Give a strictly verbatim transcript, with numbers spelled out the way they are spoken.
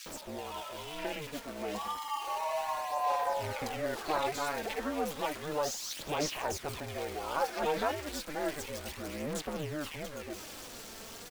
Getting different ways. You can hear Cloud nine. Everyone's like, you like, life has something going on. You know, not even just the American people, but you can hear people.